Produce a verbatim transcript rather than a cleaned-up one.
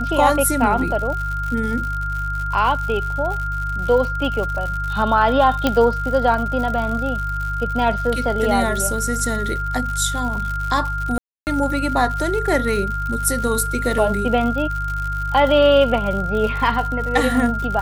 कि आप एक काम करो, आप देखो दोस्ती के ऊपर। हमारी आपकी दोस्ती तो जानती ना बहन जी, कितने अरसे से चली कितने आ रही है। अरसों से चल रही। अच्छा, आप मूवी की बात तो नहीं कर रही, मुझसे दोस्ती करोगी? कौन सी बहन जी? अरे बहन जी, आपने तो मेरे मुंह की बात